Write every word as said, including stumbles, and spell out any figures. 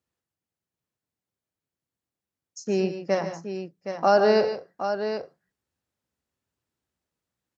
ठीक है, ठीक है। और और